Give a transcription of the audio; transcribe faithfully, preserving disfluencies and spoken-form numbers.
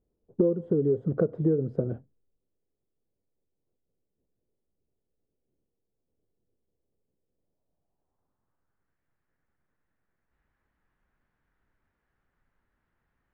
Doğru söylüyorsun, katılıyorum sana.